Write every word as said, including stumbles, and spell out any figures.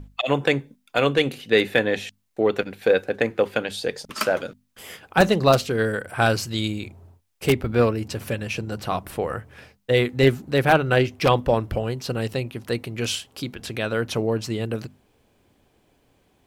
I don't think I don't think they finish fourth and fifth. I think they'll finish sixth and seventh. I think Leicester has the capability to finish in the top four. They they've they've had a nice jump on points, and I think if they can just keep it together towards the end of the